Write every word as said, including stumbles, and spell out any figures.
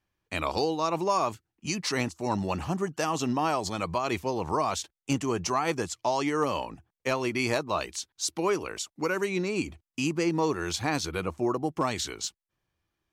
and a whole lot of love, you transform one hundred thousand miles and a body full of rust into a drive that's all your own. L E D headlights, spoilers, whatever you need, eBay Motors has it at affordable prices.